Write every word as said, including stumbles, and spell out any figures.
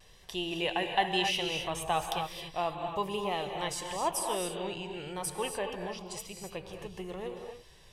или обещанные поставки повлияют на ситуацию, ну и насколько это может действительно какие-то дыры